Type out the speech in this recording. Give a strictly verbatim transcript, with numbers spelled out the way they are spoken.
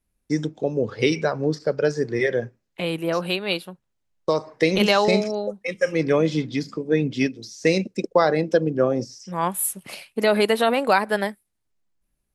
Tido como o rei da música brasileira. É, ele é o rei mesmo. Só tem Ele é cento e o. quarenta milhões de discos vendidos. Cento e quarenta milhões. Nossa. Ele é o rei da Jovem Guarda, né?